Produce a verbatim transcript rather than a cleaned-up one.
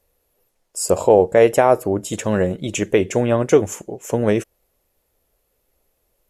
此后该家族继承人一直被中央政府封为